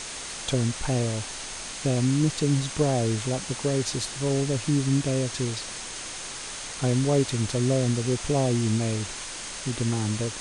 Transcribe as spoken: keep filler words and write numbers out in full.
turn pale, there knitting his brows like the greatest of all the heathen deities. "I am waiting to learn the reply you made," he demanded.